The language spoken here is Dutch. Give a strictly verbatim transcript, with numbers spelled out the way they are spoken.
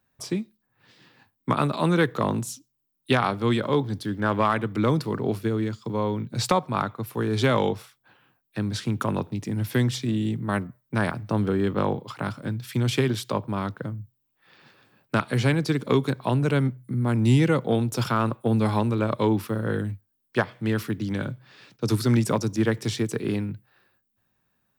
Maar aan de andere kant, ja, wil je ook natuurlijk naar waarde beloond worden. Of wil je gewoon een stap maken voor jezelf. En misschien kan dat niet in een functie. Maar nou ja, dan wil je wel graag een financiële stap maken. Nou, er zijn natuurlijk ook andere manieren om te gaan onderhandelen over ja, meer verdienen. Dat hoeft hem niet altijd direct te zitten in